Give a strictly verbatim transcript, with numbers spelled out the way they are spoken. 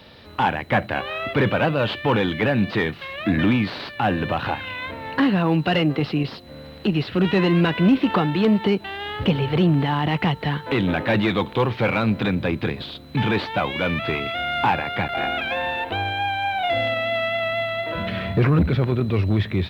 Aracata, preparadas por el gran chef Luis Albajar. Haga un paréntesis y disfrute del magnífico ambiente que le brinda Aracata. En la calle Doctor Ferrán treinta y tres, restaurante Aracata. És l'únic que s'ha fotut dos whiskies